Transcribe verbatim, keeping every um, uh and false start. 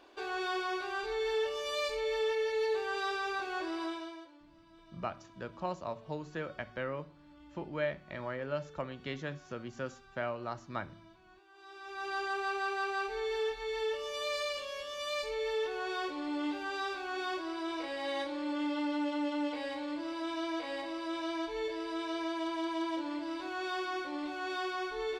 But the cost of wholesale apparel, footwear and wireless communication services fell last month.